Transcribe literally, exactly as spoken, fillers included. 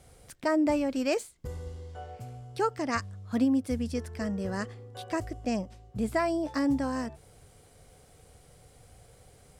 塚んだよりです。今日から堀光美術館では企画展デザイン&アート